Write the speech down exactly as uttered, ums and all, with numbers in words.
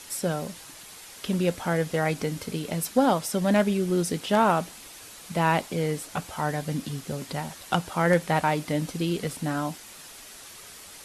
So it can be a part of their identity as well. So whenever you lose a job, that is a part of an ego death. A part of that identity is now